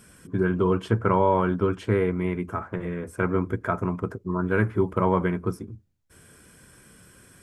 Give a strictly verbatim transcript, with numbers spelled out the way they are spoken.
più del dolce, però il dolce merita e sarebbe un peccato non poterlo mangiare più, però va bene così.